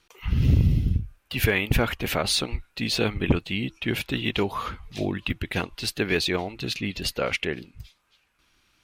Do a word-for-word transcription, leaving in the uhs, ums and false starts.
Die vereinfachte Fassung dieser Melodie dürfte jedoch wohl die bekannteste Version des Liedes darstellen.